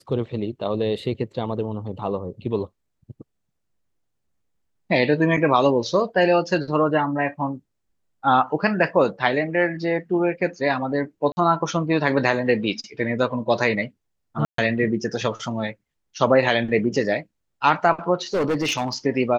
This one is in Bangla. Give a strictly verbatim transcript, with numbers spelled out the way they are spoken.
করে ফেলি, তাহলে সেই ক্ষেত্রে আমাদের মনে হয় ভালো হয়, কি বলো? হ্যাঁ, এটা তুমি একটা ভালো বলছো। তাইলে হচ্ছে ধরো যে আমরা এখন আহ ওখানে দেখো থাইল্যান্ডের যে ট্যুরের ক্ষেত্রে আমাদের প্রধান আকর্ষণ কিন্তু থাকবে থাইল্যান্ডের বিচ, এটা নিয়ে তো কোনো কথাই নাই। আমরা থাইল্যান্ডের বিচে তো সবসময় সবাই থাইল্যান্ডের বিচে যায়। আর তারপর হচ্ছে যে ওদের যে সংস্কৃতি বা